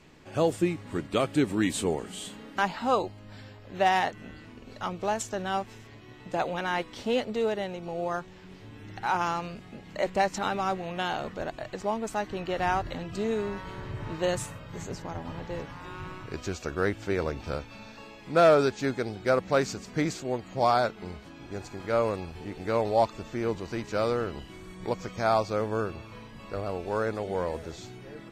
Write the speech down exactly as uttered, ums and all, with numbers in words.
healthy, productive resource. I hope that I'm blessed enough that when I can't do it anymore, um, at that time I will know. But as long as I can get out and do this, this is what I want to do. It's just a great feeling to know that you can got a place that's peaceful and quiet, and you can go and you can go and walk the fields with each other and look the cows over and don't have a worry in the world. Just